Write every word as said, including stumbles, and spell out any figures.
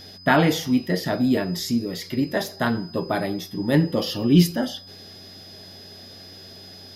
Tales suites habían sido escritas tanto para instrumentos solistas